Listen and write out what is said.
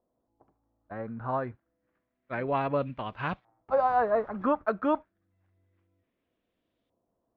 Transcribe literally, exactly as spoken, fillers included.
Đèn thôi. Lại qua bên tòa tháp. Ôi ôi ôi, ăn cướp, ăn cướp.